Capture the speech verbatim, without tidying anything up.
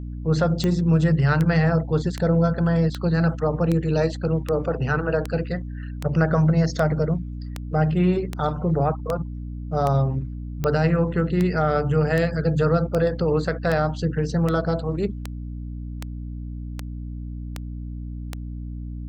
वो सब चीज़ मुझे ध्यान में है, और कोशिश करूंगा कि मैं इसको जो है ना प्रॉपर यूटिलाइज करूँ, प्रॉपर ध्यान में रख करके अपना कंपनी स्टार्ट करूँ। बाकी आपको बहुत बहुत अ, बधाई हो, क्योंकि अ, जो है अगर ज़रूरत पड़े तो हो सकता है आपसे फिर से मुलाकात होगी।